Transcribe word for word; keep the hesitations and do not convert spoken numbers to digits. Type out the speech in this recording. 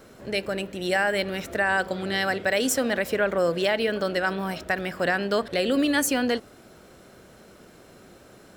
de conectividad de nuestra comuna de Valparaíso, me refiero al rodoviario, en donde vamos a estar mejorando la iluminación del